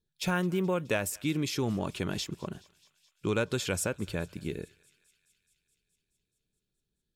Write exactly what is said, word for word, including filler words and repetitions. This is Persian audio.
چندین بار دستگیر میشه و محاکمش میکنن. دولت داشت رصد میکرد دیگه.